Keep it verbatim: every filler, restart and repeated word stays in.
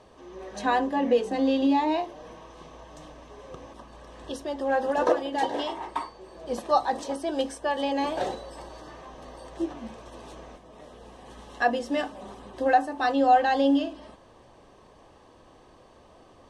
छान कर बेसन ले लिया है। इसमें थोड़ा थोड़ा पानी डाल के इसको अच्छे से मिक्स कर लेना है। अब इसमें थोड़ा सा पानी और डालेंगे।